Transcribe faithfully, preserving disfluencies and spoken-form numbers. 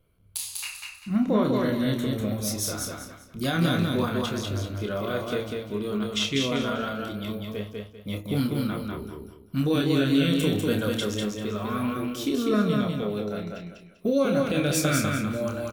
Mbwa wa jirani yetu ni mweusi sana. Jana alikuwa anacheza na mpira wake ulionakshiwa na rangi nyeupe, nyekundu na bluu. Mbwa wa jirani yetu hupenda kuchezea mpira wangu kila ninapoweka ndani. Huwa anapenda sana kumuona